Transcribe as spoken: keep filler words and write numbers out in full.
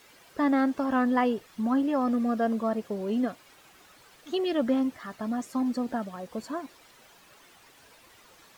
स्थानान्तरणलाई मैले अनुमोदन गरेको होइन। के मेरो ब्याङ्क खातामा सम्झौता भएको छ?